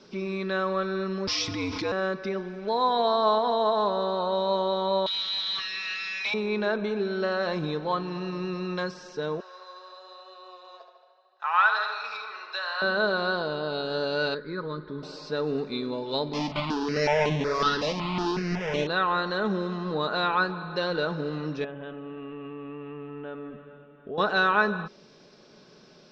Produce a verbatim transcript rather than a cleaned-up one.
والمشركات الظانين بالله ظن السوء عليهم دائرة السوء وغضب الله عليهم ولعنهم وأعد لهم جهنم وأعد